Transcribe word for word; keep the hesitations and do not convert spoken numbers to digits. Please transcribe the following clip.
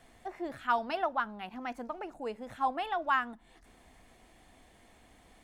ก็คือเขาไม่ระวังไงทำไมฉันต้องไปคุยคือเขาไม่ระวัง